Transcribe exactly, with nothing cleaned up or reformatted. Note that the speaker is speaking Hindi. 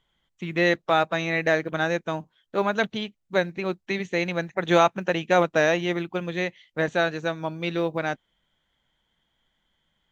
सीधे पा पहिए डाल के बना देता हूँ। तो मतलब ठीक बनती, उतनी भी सही नहीं बनती, पर जो आपने तरीका बताया ये बिल्कुल मुझे वैसा जैसा मम्मी लोग बनाते